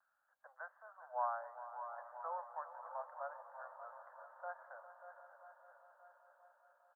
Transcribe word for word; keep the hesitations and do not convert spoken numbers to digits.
And this is why it's so important to talk about it in terms of concession.